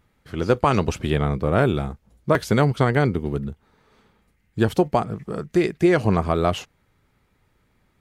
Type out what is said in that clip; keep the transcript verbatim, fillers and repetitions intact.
Φίλε, δεν πάνε όπως πηγαίνανε τώρα, έλα. Εντάξει, δεν έχουμε ξανακάνει την κουβέντα. Γι' αυτό πάνε. Τι, τι έχω να χαλάσω.